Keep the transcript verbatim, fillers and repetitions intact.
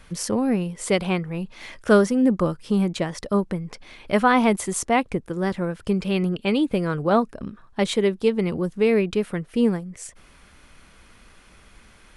"I'm sorry," said Henry, closing the book he had just opened. "If I had suspected the letter of containing anything unwelcome, I should have given it with very different feelings."